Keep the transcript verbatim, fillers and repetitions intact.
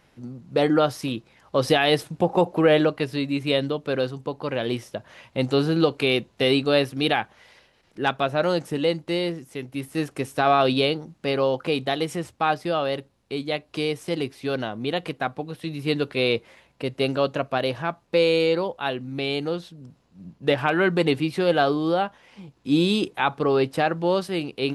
verlo así. O sea, es un poco cruel lo que estoy diciendo, pero es un poco realista. Entonces lo que te digo es, mira, la pasaron excelente, sentiste que estaba bien, pero ok, dale ese espacio a ver ella qué selecciona. Mira que tampoco estoy diciendo que, que tenga otra pareja, pero al menos dejarlo el beneficio de la duda y aprovechar vos en, en